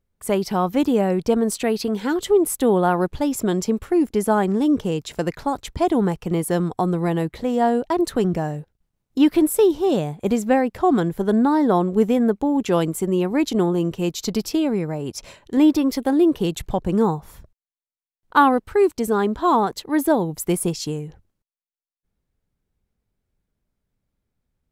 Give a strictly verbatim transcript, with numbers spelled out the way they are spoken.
eight R video demonstrating how to install our replacement improved design linkage for the clutch pedal mechanism on the Renault Clio and Twingo. You can see here it is very common for the nylon within the ball joints in the original linkage to deteriorate, leading to the linkage popping off. Our approved design part resolves this issue.